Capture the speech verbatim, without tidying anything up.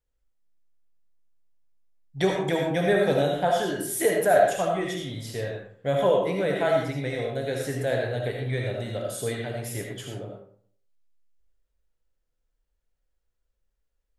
有有有没有可能他是现在穿越去以前，然后因为他已经没有那个现在的那个音乐能力了，所以他已经写不出了。